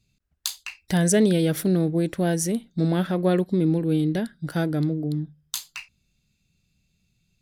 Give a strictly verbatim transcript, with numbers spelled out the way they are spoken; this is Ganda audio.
Tanzania yafuna obwetwaze mu mwaka gwa lukumi mu lwenda nkaaga mu gumu.